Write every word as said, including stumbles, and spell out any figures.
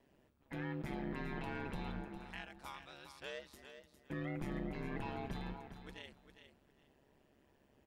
Had a conversation with a, with a